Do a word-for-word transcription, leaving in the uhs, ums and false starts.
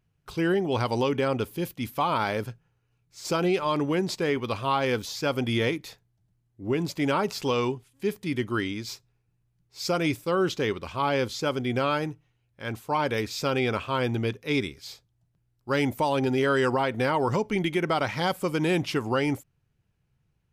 Clearing will have a low down to fifty-five. Sunny on Wednesday with a high of seventy-eight. Wednesday night's low, fifty degrees. Sunny Thursday with a high of seventy-nine. And Friday, sunny and a high in the mid-eighties. Rain falling in the area right now. We're hoping to get about a half of an inch of rain